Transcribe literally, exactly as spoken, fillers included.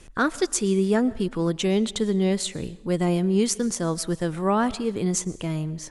After tea, the young people adjourned to the nursery, where they amused themselves with a variety of innocent games.